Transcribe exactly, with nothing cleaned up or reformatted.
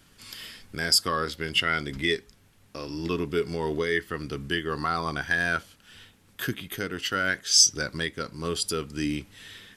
NASCAR has been trying to get a little bit more away from the bigger mile and a half cookie cutter tracks that make up most of the